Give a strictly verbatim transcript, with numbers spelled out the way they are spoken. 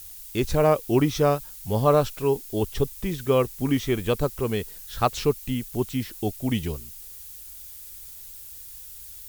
এছাড়া ওড়িশা, মহারাষ্ট্র ও ছত্তিশগঢ় পুলিশের যথাক্রমে সাতষট্টি, পঁচিশ ও কুড়ি জন